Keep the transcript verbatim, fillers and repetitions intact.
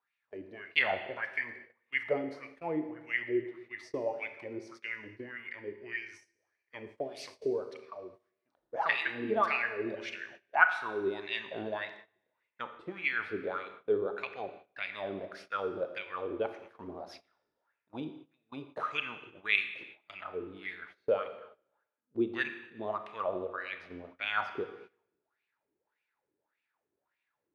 they do. You know, but I think we've gotten to the point we waited, we saw what Guinness is going to do, and it is in full support of helping the entire industry. Absolutely, and, and like, you know, two years ago, there were a couple of dynamics though that, that were different from us. We we couldn't wait another year, so we didn't want to put all of our eggs in one basket.